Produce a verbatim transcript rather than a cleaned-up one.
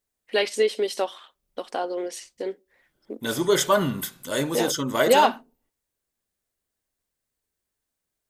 vielleicht sehe ich mich doch, doch da so ein bisschen. Na super spannend. Ja, ich muss jetzt Ja, schon weiter. ja,